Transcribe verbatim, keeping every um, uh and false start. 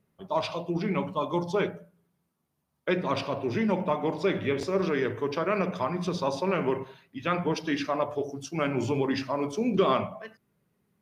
Այդ աշխատուժին օգտագործեք։ Այդ աշխատուժին օգտագործեք եւ Սերժը եւ Քոչարյանը քանիցս ասել են, որ իրանք ոչ թե իշխանափոխություն են ուզում, որ իշխանություն գան,